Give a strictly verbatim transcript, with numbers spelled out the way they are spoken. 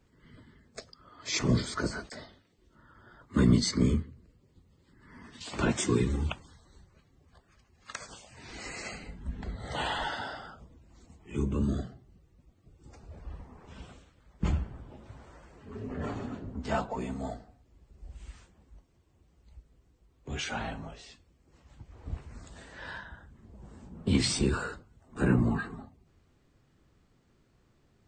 Що можу сказати? Ми міцні. Працюємо. Любимо. Дякуємо. Пишаємось. І всіх переможемо.